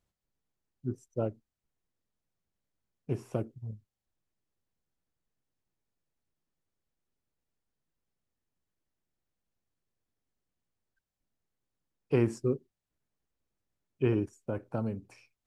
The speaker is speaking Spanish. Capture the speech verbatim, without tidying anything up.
Exacto, exacto. Eso, exactamente.